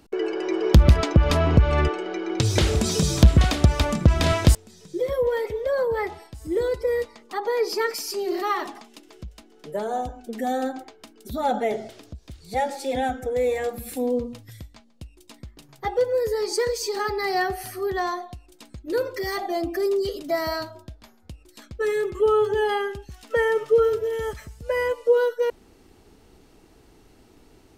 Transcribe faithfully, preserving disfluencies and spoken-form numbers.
Jacques Chirac. Ga, ga, zuwa ben. Jacques Chirac ne ya fu. Abin maza Jacques Chirac na ya fula. Nun ka ben kan yi da. Memboga, memboga, memboga.